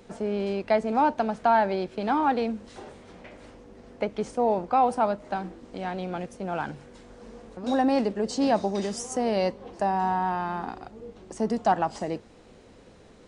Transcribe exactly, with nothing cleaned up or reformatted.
Käisin vaatamas Taevi finaali, tekkis soov ka osa võtta ja nii ma nüüd siin olen. Mulle meeldib Lucia puhul just see, et see tütarlapselik.